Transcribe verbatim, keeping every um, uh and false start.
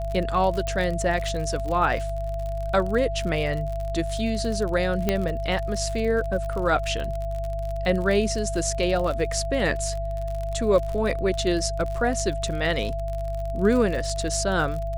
in all the transactions of life. A rich man diffuses around him an atmosphere of corruption and raises the scale of expense to a point which is oppressive to many, ruinous to some,